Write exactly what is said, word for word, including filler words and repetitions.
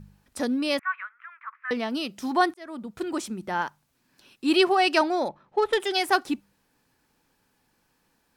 전미에서 연중 적설량이 두 번째로 높은 곳입니다. 일 위 호의 경우 호수 중에서 깊